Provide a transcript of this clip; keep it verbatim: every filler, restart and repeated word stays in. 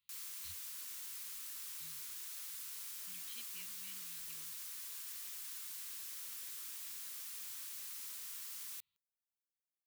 Включи первое видео.